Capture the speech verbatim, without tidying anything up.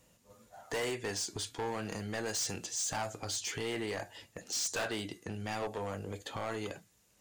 Davis was born in Millicent, South Australia and studied in Melbourne, Victoria.